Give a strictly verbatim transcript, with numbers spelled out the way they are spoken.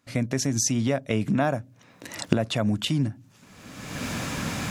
gente sencilla e ignara, la chamuchina.